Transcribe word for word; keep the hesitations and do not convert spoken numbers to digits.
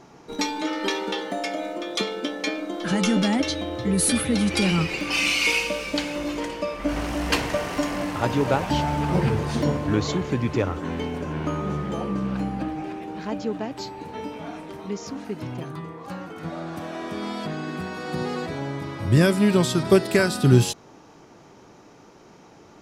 Radio Badge, le souffle du terrain. Radio Badge, le souffle du terrain. Radio Badge, le souffle du terrain. Bienvenue dans ce podcast Le